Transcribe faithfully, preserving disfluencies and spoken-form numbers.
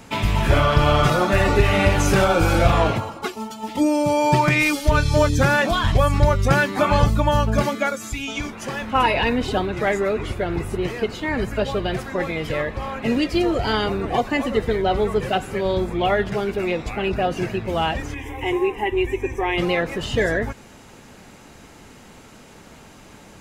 Come and dance along. Boy, one more time, what? one more time. Come on, come on, come on. Gotta see you. Hi, I'm Michelle McBride-Roach from the City of Kitchener. I'm the Special Events Coordinator there. And we do um, all kinds of different levels of festivals, large ones where we have twenty thousand people at. And we've had music with Brian there for sure.